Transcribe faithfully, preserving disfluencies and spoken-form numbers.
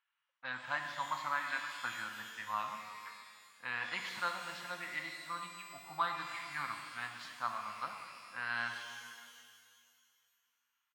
Evet, aynı savunma sanayicilerinde stajyer mesleğim abi. Eee, ekstradan mesela bir elektronik okumayı da düşünüyorum mühendislik alanında. Eee